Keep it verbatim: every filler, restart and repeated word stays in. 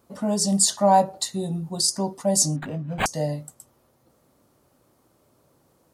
Emperors inscribed to him were still present in his day.